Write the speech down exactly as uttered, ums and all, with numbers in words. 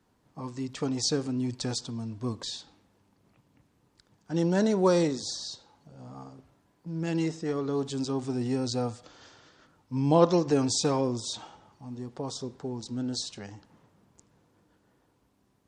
of the twenty-seven New Testament books. And in many ways, uh, many theologians over the years have modeled themselves on the Apostle Paul's ministry.